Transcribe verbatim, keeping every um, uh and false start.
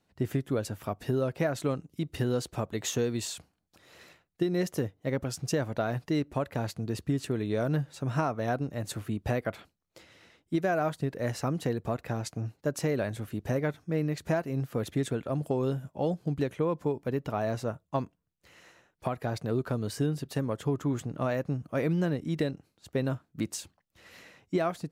Det fik du altså fra Peder Kærslund i Peders Public Service. Det næste, jeg kan præsentere for dig, det er podcasten Det Spirituelle Hjørne, som har værten Anne-Sophie Packard. I hvert afsnit af samtale-podcasten, der taler Anne-Sophie Packard med en ekspert inden for et spirituelt område, og hun bliver klogere på, hvad det drejer sig om. Podcasten er udkommet siden september to tusind og atten, og emnerne i den spænder vidt. I afsnit